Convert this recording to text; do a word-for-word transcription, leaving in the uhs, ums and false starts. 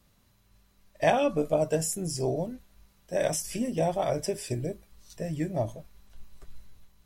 Erbe war dessen Sohn, der erst vier Jahre alte Philipp der Jüngere.